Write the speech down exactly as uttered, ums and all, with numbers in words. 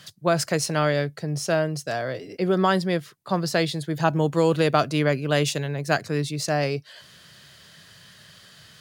worst case scenario concerns there. It, it reminds me of conversations we've had more broadly about deregulation, and exactly as you say,